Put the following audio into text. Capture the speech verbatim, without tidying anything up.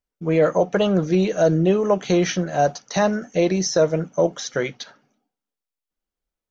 We are opening the a new location at ten eighty-seven Oak Street.